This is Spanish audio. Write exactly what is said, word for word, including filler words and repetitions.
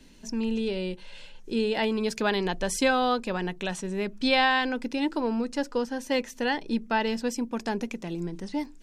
Mili, eh, y hay niños que van en natación, que van a clases de piano, que tienen como muchas cosas extra y para eso es importante que te alimentes bien.